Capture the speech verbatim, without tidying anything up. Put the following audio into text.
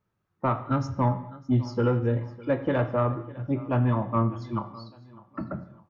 Par instants, il se levait, claquait la table, réclamait enfin du silence.